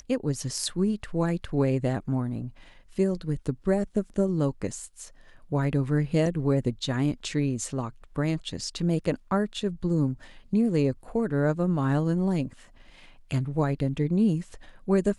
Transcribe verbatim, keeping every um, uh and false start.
It was a sweet white way that morning, filled with the breath of the locusts. Wide overhead, where the giant trees locked branches to make an arch of bloom nearly a quarter of a mile in length, and white underneath, where the